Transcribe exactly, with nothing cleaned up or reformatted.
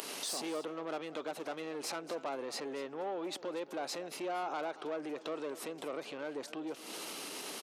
Sí, otro nombramiento que hace también el Santo Padre es el de nuevo obispo de Plasencia al actual director del Centro Regional de Estudios